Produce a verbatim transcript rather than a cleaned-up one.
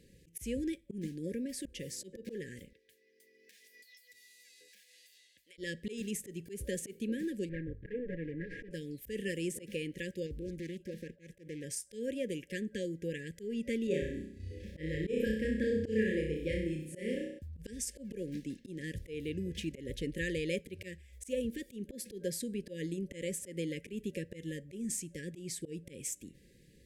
Azione un enorme successo popolare. Nella playlist di questa settimana vogliamo prendere le mosse da un ferrarese che è entrato a buon diritto a far parte della storia del cantautorato italiano. Alla leva cantautorale degli anni zero, Vasco Brondi, in arte Le luci della centrale elettrica, si è infatti imposto da subito all'interesse della critica per la densità dei suoi testi.